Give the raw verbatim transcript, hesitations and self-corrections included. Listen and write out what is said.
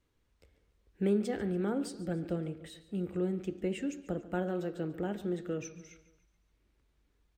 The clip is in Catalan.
Menja animals bentònics, incloent-hi peixos per part dels exemplars més grossos.